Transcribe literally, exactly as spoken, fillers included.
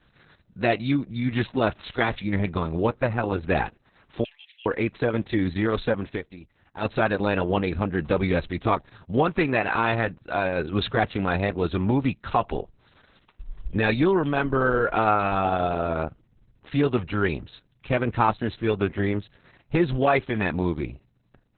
that you, you just left scratching your head going, what the hell is that? four oh four, eight seven two, oh seven five oh, outside Atlanta, one eight hundred W S B Talk. One thing that I had uh, was scratching my head was a movie Couple. Now, you'll remember uh, Field of Dreams, Kevin Costner's Field of Dreams. His wife in that movie,